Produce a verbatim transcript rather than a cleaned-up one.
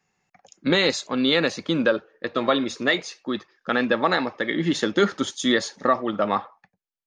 Mees on nii enesekindel, et on valmis näitsikuid ka nende vanematega ühiselt õhtust süües rahuldama.